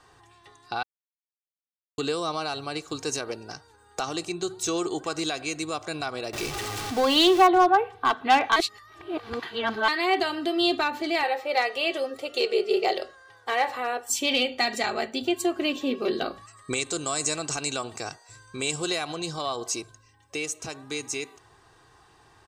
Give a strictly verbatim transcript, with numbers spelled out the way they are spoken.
ভুলেও আমার আলমারি খুলতে যাবেন না, তাহলে কিন্তু চোর উপাধি লাগিয়ে দিব আপনার নামের আগে। বইয়েই গেল আবার আপনার। আনায়া দমদমিয়ে পা ফেলে আরাফের আগে রুম থেকে বেরিয়ে গেল। আরাফ হাত ছেড়ে তার যাওয়ার দিকে চোখ রেখেই বলল, মেয়ে তো নয় যেন ধানি লঙ্কা, মেয়ে হলে এমনই হওয়া উচিত, তেজ থাকবে, জেদ